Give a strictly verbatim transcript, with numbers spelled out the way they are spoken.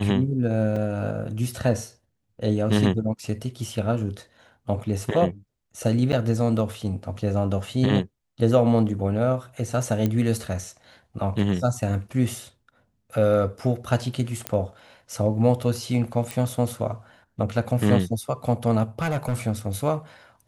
Mhm, cumule euh, du stress. Et il y a aussi mhm, de l'anxiété qui s'y rajoute. Donc les sports, mhm, ça libère des endorphines. Donc les endorphines, mhm, les hormones du bonheur, et ça, ça réduit le stress. Donc mhm, ça, c'est un plus euh, pour pratiquer du sport. Ça augmente aussi une confiance en soi. Donc la confiance mhm, en soi, quand on n'a pas la confiance en soi,